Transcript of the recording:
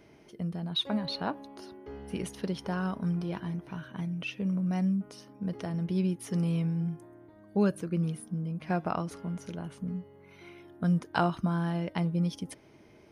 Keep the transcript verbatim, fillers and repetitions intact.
in deiner Schwangerschaft. Sie ist für dich da, um dir einfach einen schönen Moment mit deinem Baby zu nehmen, Ruhe zu genießen, den Körper ausruhen zu lassen und auch mal ein wenig die